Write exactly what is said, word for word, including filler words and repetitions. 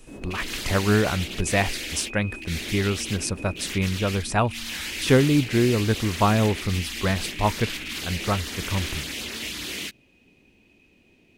black terror and possessed the strength and fearlessness of that strange other self, Shirley drew a little vial from his breast pocket and drank the contents.